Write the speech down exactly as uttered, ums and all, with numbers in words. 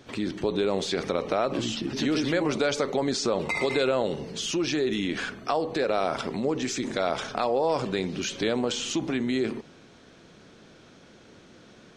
que poderão ser tratados, e os membros desta comissão poderão sugerir, alterar, modificar a ordem dos temas, suprimir